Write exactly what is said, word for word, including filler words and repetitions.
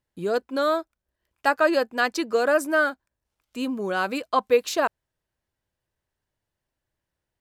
यत्न? ताका यत्नांची गरज ना, ती मुळावी अपेक्षा.